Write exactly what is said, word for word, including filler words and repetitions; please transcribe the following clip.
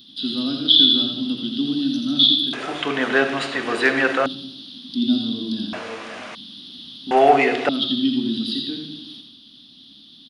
се залагаше за унапредување на нашите културни вредности во земјата и на народния. Во овие тажни мигови за сите,